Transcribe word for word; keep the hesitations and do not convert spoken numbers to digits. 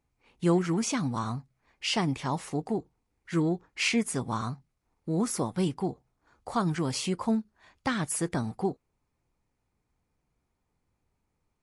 犹如象王，善调伏故；如狮子王，无所畏故，况若虚空，大慈等故。